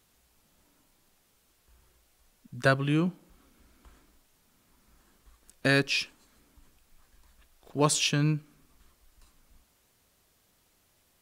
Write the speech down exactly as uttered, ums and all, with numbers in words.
W H question